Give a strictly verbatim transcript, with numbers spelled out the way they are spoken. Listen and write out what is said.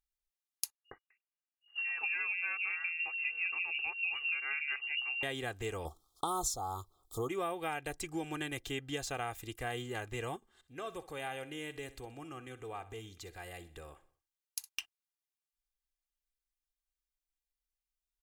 ya irathiro. Aca, bũrũri wa Uganda tiguo mũnene kĩbiacara Afrika ya irathiro, no thoko yayo nĩ yendetwo mũno nĩ ũndũ wa bei njega ya indo.